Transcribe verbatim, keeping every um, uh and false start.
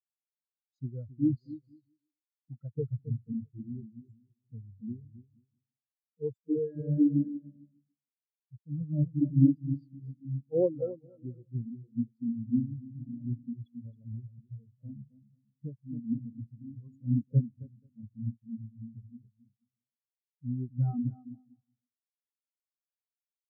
συγγραφείς που κατέθεσαν την αφηρία στο βιβλίο, ώστε αυτός να έχουμε την αίσθηση ότι όλα τα βιβλία που συναντούν να αναλύσουν στην παραλαμβάνει στο παρελθόν και έχουμε την αίσθηση ως ανυπέρπτες να την έχουμε την αίσθηση. Είδαμε